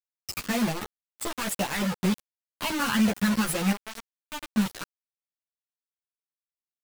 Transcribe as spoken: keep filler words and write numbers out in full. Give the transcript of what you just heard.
Trailer, so was wir eigentlich einmal ein bekannter Sänger